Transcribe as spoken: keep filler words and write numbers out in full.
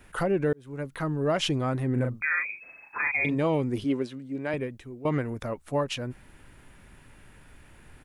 Creditors would have come rushing on him in a known that he was united to a woman without fortune.